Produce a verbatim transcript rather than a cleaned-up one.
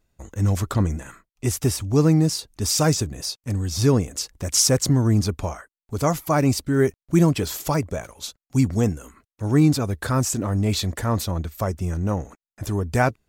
in overcoming them. It's this willingness, decisiveness, and resilience that sets Marines apart. With our fighting spirit, we don't just fight battles, we win them. Marines are the constant our nation counts on to fight the unknown. And through adapt,